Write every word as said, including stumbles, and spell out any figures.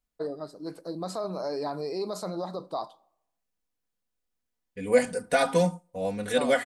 ايوه مثلا مثلا يعني ايه مثلا الوحده بتاعته؟ الوحدة بتاعته هو من غير اه. وحدة